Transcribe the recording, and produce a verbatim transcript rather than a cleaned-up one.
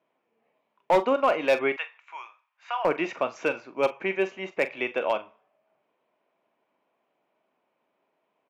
Although not elaborated in full, some of these concerns were previously speculated on.